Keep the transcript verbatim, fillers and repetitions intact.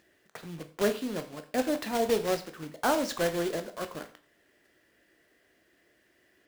come the breaking of whatever tie there was between Alice Greggory and Arkwright.